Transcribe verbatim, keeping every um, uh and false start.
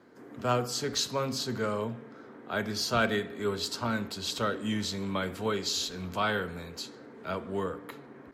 About six months ago, I decided it was time to start using my voice environment at work.